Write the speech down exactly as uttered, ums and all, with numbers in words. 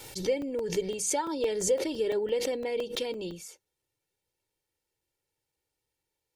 Agejdan n udlis-a yerza tagrawla tamarikanit.